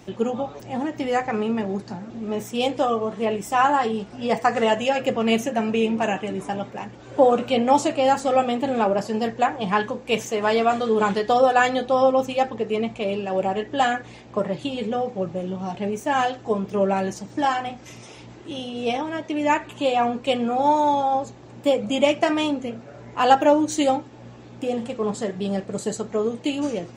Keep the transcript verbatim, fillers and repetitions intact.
El grupo es una actividad que a mí me gusta, me siento realizada y, y hasta creativa hay que ponerse también para realizar los planes, porque no se queda solamente en la elaboración del plan, es algo que se va llevando durante todo el año, todos los días, porque tienes que elaborar el plan, corregirlo, volverlos a revisar, controlar esos planes, y es una actividad que aunque no te, directamente a la producción, tienes que conocer bien el proceso productivo y el